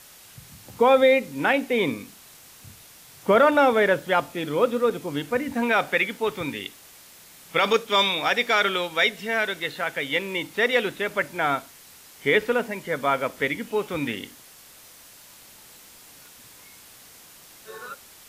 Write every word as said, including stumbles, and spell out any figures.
Covid nineteen corona virus వ్యాప్తి రోజు రోజుకు విపరీతంగా పెరిగిపోతుంది. ప్రభుత్వం, అధికారులు, వైద్య ఆరోగ్య శాఖ ఎన్ని చర్యలు చేపట్టినా కేసుల సంఖ్య బాగా పెరిగిపోతుంది.